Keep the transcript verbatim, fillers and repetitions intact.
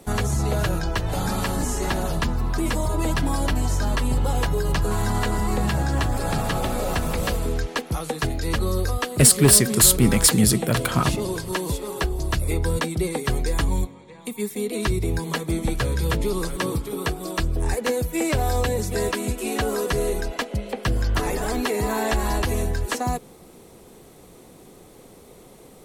Exclusive to spin x music dot com. If you feel it, my baby got your joke. I dey feel always baby kilo day. I don't get high again.